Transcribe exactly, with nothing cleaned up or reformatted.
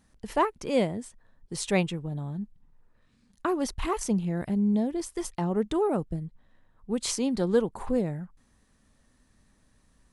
The fact is, the stranger went on, I was passing here and noticed this outer door open, which seemed a little queer.